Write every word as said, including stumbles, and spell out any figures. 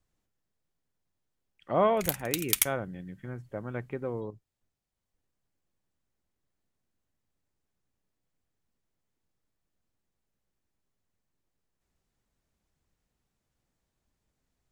اه ده حقيقي فعلا، يعني في ناس بتعملها كده و...